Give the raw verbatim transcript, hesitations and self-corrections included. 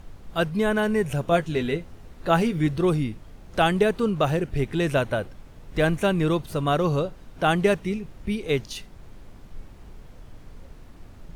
अज्ञानाने झपाटलेले काही विद्रोही तांड्यातून बाहेर फेकले जातात. त्यांचा निरोप समारोह तांड्यातील पी एच